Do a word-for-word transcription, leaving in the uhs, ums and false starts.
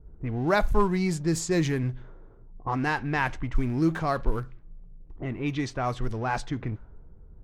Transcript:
The referee's decision on that match between Luke Harper and A J Styles were the last two con-